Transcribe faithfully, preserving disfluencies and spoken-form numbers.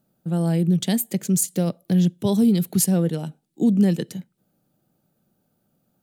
vala jednu časť, tak som si to, že pol hodinu v kuse hovorila. Udnedete.